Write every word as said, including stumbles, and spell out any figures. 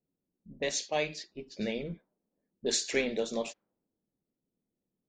Despite its name, the stream does not flow.